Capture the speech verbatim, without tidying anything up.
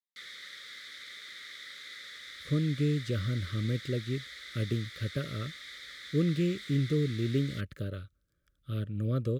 ᱠᱷᱚᱱᱜᱮ ᱡᱟᱦᱟᱱ ᱦᱟᱢᱮᱴ ᱞᱟᱹᱜᱤᱫ ᱟᱹᱰᱤᱧ ᱠᱷᱟᱴᱟᱜᱼᱟ ᱩᱱᱜᱮ ᱤᱧ ᱫᱚ ᱞᱤᱞᱤᱧ ᱟᱴᱠᱟᱨᱟ ᱟᱨ ᱱᱚᱶᱟ ᱫᱚ